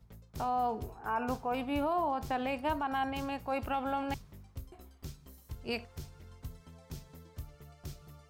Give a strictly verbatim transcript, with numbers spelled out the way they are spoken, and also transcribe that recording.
तो आलू कोई भी हो वो चलेगा, बनाने में कोई प्रॉब्लम नहीं। एक